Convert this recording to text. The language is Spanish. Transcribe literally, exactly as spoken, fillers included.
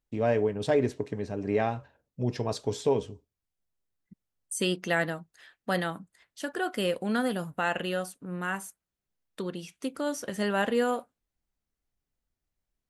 iba de Buenos Aires porque me saldría mucho más costoso. Sí, claro. Bueno, yo creo que uno de los barrios más turísticos es el barrio